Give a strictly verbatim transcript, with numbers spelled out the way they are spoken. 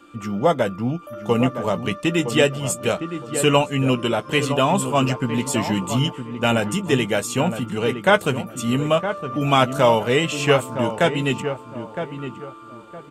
du Ouagadougou, connu pour abriter des djihadistes. Selon une note de la présidence rendue publique ce jeudi, dans la dite délégation figuraient quatre victimes, Oumar Traoré, chef de cabinet du